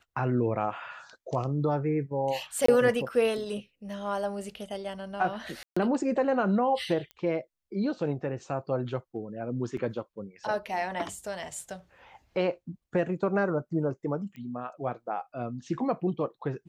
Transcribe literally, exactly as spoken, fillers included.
Allora, quando avevo Sei uno di diciotto quelli. No, la musica italiana Ah, no. la musica italiana no, perché io sono interessato al Giappone, alla musica giapponese. Ok, onesto, onesto. E per ritornare un attimino al tema di prima, guarda, ehm, siccome appunto que-